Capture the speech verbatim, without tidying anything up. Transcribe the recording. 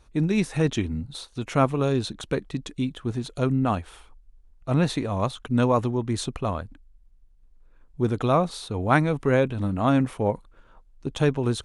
In these hedge-inns the traveller is expected to eat with his own knife. Unless he ask, no other will be supplied. With a glass, a wang of bread, and an iron fork, the table is